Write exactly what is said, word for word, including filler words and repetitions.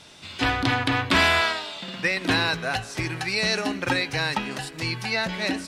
De nada sirvieron regaños ni viajes